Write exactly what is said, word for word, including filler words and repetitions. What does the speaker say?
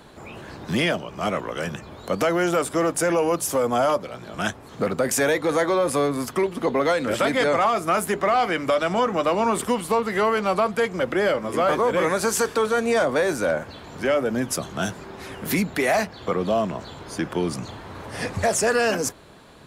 Nijamo, naravno, blagajne. Pa tako veš da skoro celo vodstvo je na Jadranju, ne? Dobro, tak si rekel, zagoda so z klubsko blagajno šli. Tak je prav, nas ti pravim, da ne moramo, da moramo skup stopiti ovi na dan tekme, prijev, nazaj. Pa dobro, no se se to za nija veze. Z Jadenico, ne? Vi pje? Prodano, si pozno. Ja, se res.